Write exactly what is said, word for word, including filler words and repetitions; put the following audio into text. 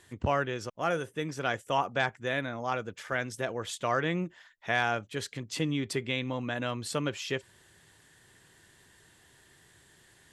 part is a lot of the things that I thought back then and a lot of the trends that were starting have just continued to gain momentum. Some have shifted.